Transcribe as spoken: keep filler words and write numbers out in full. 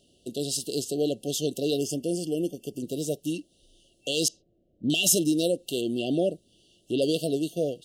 Entonces este, este güey lo puso entre ella. Dice, entonces lo único que te interesa a ti es más el dinero que mi amor. Y la vieja le dijo,